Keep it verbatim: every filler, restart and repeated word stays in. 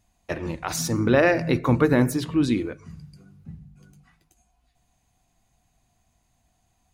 Assemblee e competenze esclusive.